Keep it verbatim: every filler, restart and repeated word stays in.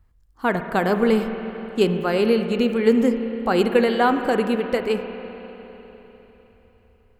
அட கடவுளே, என் வயலில் இடி விழுந்து பயிர்களெல்லாம் கருகிவிட்டதே.